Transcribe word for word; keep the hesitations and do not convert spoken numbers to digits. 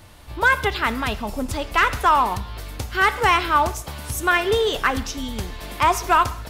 มาตรฐานใหม่ของคนใช้การ์ดจอ Hardware House Smiley ไอ ที ASRock